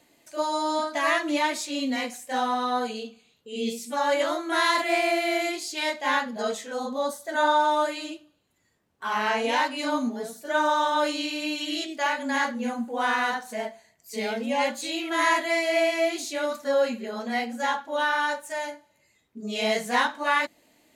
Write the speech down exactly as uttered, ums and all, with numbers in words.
Tam Jasinek stoi i swoją Marysię tak do ślubu stroi. A jak ją ustroi, tak nad nią płacę. Chcę ja ci, Marysiu, twój wionek zapłacę. Nie zapłacę.